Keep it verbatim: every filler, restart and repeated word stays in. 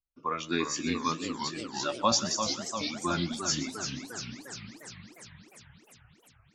порождается либо отсутствием безопасности, либо амбицией.